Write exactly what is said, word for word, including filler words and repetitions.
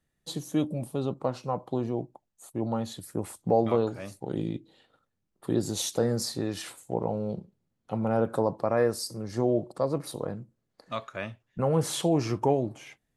Esse foi o que me fez apaixonar pelo jogo. Foi o Messi, foi o futebol Ok. dele, foi, foi as assistências, foram a maneira que ele aparece no jogo, estás a perceber? Ok. Não é só os golos.